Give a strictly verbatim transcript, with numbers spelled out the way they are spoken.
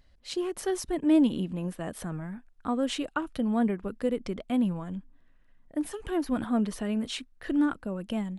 She had so spent many evenings that summer, although she often wondered what good it did anyone, and sometimes went home deciding that she could not go again.